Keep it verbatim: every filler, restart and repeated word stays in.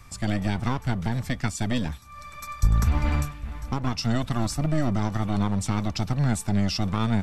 Ska Liga Evrope Benfica Sevilla. Oblačno jutro u Srbiji, u Beogradu, Novom Sadu četrnaest, Nišu dvanaest.